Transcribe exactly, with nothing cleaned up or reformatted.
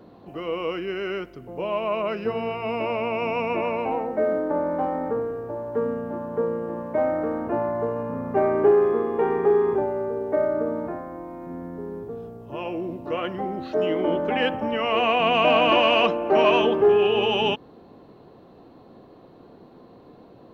Гает баян. А у конюшни у плетня колхоз.